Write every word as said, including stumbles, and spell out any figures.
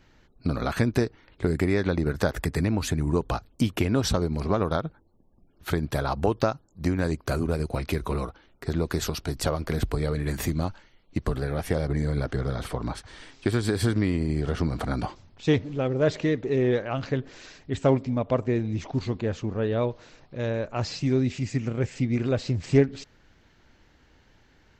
No, no, la gente lo que quería es la libertad que tenemos en Europa y que no sabemos valorar frente a la bota de una dictadura de cualquier color, que es lo que sospechaban que les podía venir encima y por desgracia ha venido en la peor de las formas. Y ese es, ese es mi resumen, Fernando. Sí, la verdad es que, eh, Ángel, esta última parte del discurso que has subrayado, eh, ha sido difícil recibirla sin cierto...